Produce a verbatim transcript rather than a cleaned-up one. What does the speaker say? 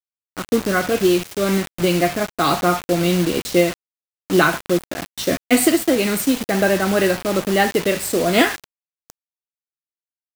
a cultura tradition venga trattata come invece l'arte o il trash. Essere streghe non significa andare d'amore d'accordo con le altre persone,